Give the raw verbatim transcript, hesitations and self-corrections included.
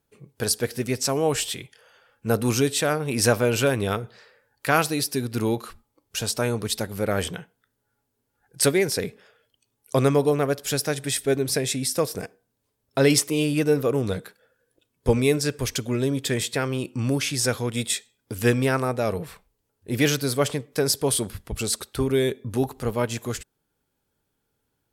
perspektywie całości, nadużycia i zawężenia każdej z tych dróg przestają być tak wyraźne. Co więcej, one mogą nawet przestać być w pewnym sensie istotne. Ale istnieje jeden warunek. Pomiędzy poszczególnymi częściami musi zachodzić wymiana darów. I wierzę, że to jest właśnie ten sposób, poprzez który Bóg prowadzi Kościół.